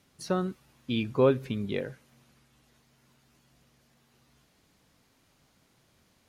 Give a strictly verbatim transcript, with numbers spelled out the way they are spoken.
Benson y Goldfinger.